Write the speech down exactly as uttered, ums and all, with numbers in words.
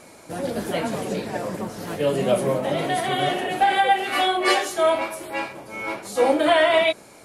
Wil hij daarvoor?